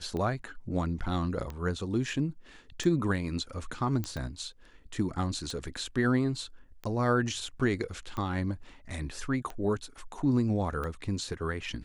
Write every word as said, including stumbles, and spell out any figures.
looks like one pound of resolution, two grains of common sense, two ounces of experience, a large sprig of thyme, and three quarts of cooling water of consideration.